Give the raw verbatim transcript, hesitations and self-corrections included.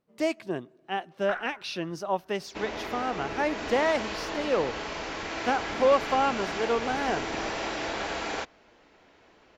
indignant at the actions of this rich farmer. How dare he steal that poor farmer's little lamb?